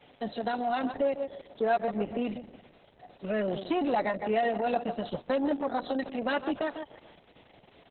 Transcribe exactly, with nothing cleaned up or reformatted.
mencionamos antes, que va a permitir reducir la cantidad de vuelos que se suspenden por razones climáticas